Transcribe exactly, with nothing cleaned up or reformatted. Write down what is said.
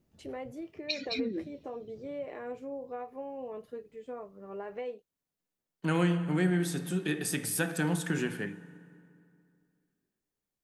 Tu m'as dit que tu avais pris ton billet un jour avant ou un truc du genre, genre la veille. Oui, oui, oui, oui, c'est tout, et c'est exactement ce que j'ai fait.